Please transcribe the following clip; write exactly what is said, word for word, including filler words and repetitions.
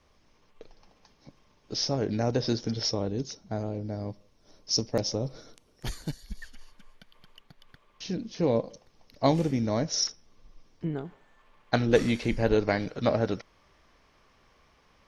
So, now this has been decided, and I am now Suppressor. do, you, do you know what? I'm going to be nice. No. And let you keep head of the bank, not head of